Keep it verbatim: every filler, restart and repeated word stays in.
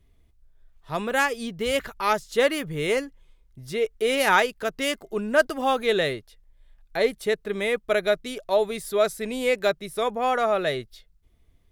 हमरा ई देखि आश्चर्य भेल जे एआई कतेक उन्नत भऽ गेल अछि। एहि क्षेत्रमे प्रगति अविश्वसनीय गतिसँ भऽ रहल अछि।